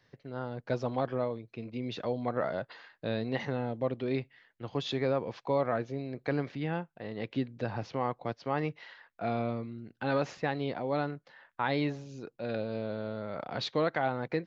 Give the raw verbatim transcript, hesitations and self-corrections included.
احنا كذا مرة، ويمكن دي مش أول مرة آه، آه، إن احنا برضو إيه نخش كده بأفكار عايزين نتكلم فيها. يعني أكيد هسمعك وهتسمعني. أم، أنا بس يعني أولا عايز آه، أشكرك على إنك